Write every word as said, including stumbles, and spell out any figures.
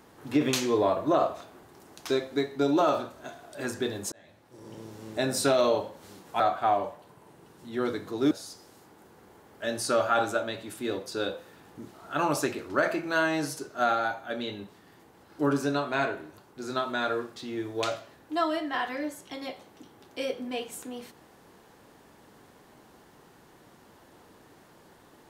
giving you a lot of love. The, the, the love has been insane. And so, uh, how you're the glue. And so how does that make you feel to, I don't want to say get recognized, uh, I mean, or does it not matter to you? Does it not matter to you what? No, it matters, and it, it makes me